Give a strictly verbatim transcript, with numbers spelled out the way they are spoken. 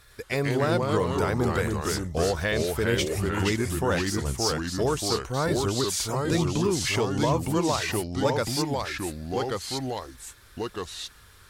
And, and lab-grown diamond bands, all hand-finished and graded for excellence. Or surprise her with something blue she'll love for life, like a for life, like a for life, like a.